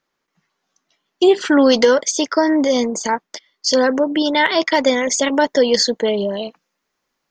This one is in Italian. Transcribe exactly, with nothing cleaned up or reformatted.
Il fluido si condensa sulla bobina e cade nel serbatoio superiore.